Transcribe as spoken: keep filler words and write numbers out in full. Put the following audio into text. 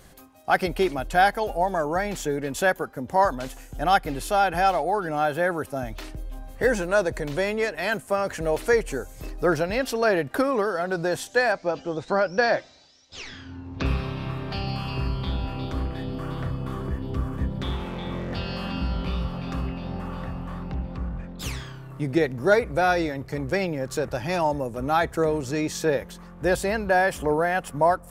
I can keep my tackle or my rain suit in separate compartments, and I can decide how to organize everything. Here's another convenient and functional feature. There's an insulated cooler under this step up to the front deck. You get great value and convenience at the helm of a Nitro Z six. This in-dash Lowrance Mark